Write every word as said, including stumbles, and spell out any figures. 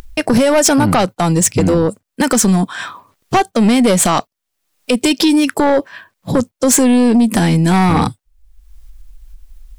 結構平和じゃなかったんですけど、うん、なんかその、パッと目でさ、絵的にこう、ほっとするみたいな、